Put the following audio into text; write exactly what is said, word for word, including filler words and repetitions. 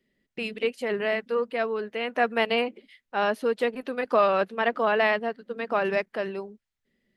Tea break चल रहा है तो क्या बोलते हैं, तब मैंने अ, सोचा कि तुम्हें कॉ- तुम्हारा कॉल आया था तो तुम्हें कॉल बैक कर लूँ।